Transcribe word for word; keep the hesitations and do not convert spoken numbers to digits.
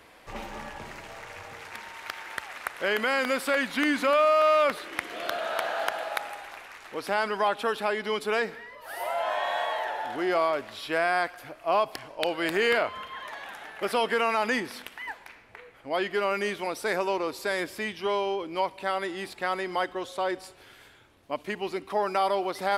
Amen. Let's say Jesus. Jesus. What's happening, Rock Church? How you doing today? We are jacked up over here. Let's all get on our knees. And while you get on our knees, I want to say hello to San Ysidro, North County, East County, microsites, my peoples in Coronado. What's happening?